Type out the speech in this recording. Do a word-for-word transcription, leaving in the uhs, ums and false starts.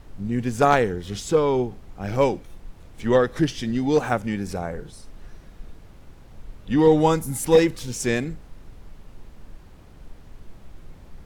new desires, or so I hope. If you are a Christian, you will have new desires. You were once enslaved to sin,